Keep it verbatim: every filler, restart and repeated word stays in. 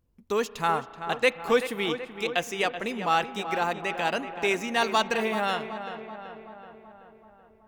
ਤੁਸ਼ਟ ਹਾਂ ਅਤੇ ਖੁਸ਼ ਵੀ ਕਿ ਅਸੀਂ ਆਪਣੀ ਮਾਰਕੀ ਗ੍ਰਾਹਕ ਦੇ ਕਾਰਨ ਤੇਜ਼ੀ ਨਾਲ ਵਧ ਰਹੇ ਹਾਂ।